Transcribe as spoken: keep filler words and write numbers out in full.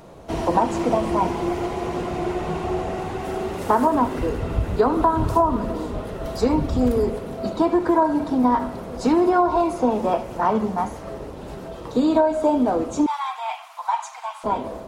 お待ちください。まもなくよんばんホームに準急池袋行きがじゅう両編成で参ります。黄色い線の内側でお待ちください。